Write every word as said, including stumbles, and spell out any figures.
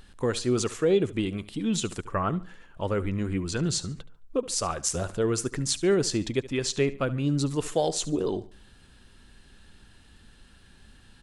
Of course, he was afraid of being accused of the crime, although he knew he was innocent. But besides that, there was the conspiracy to get the estate by means of the false will.